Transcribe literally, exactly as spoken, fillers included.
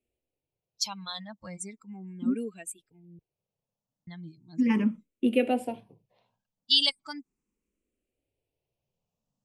chamana, puede ser como una bruja, así como una medium. Claro. ¿Y qué pasó? Y le conté